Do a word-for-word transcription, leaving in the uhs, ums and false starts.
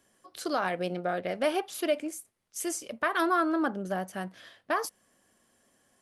Tuttular beni böyle ve hep sürekli s siz ben onu anlamadım zaten. Ben